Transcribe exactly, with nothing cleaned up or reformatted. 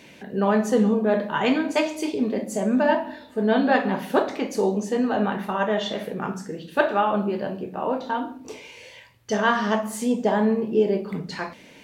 neunzehnhunderteinundsechzig im Dezember von Nürnberg nach Fürth gezogen sind, weil mein Vater Chef im Amtsgericht Fürth war und wir dann gebaut haben. Da hat sie dann ihre Kontakte